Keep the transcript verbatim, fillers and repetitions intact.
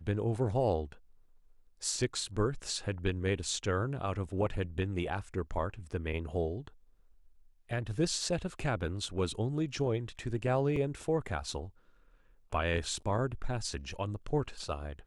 been overhauled. Six berths had been made astern out of what had been the after part of the main hold, and this set of cabins was only joined to the galley and forecastle by a sparred passage on the port side.